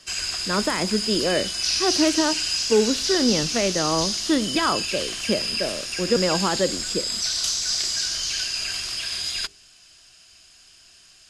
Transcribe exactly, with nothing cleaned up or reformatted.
然后再来是第二，它的推车不是免费的哦，是要给钱的，我就没有花这笔钱。